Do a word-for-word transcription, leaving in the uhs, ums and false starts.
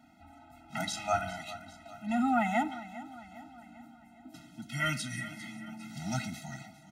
Thanks a lot, Eric. You know who I am? Your parents are here. They're looking for you.